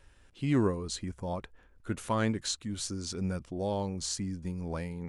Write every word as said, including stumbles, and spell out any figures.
Heroes, he thought, could find excuses in that long, seething lane.